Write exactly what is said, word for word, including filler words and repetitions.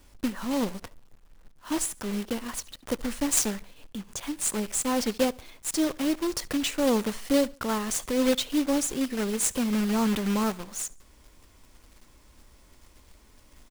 "Behold!" huskily gasped the professor, intensely excited, yet still able to control the field-glass through which he was eagerly scanning yonder marvels.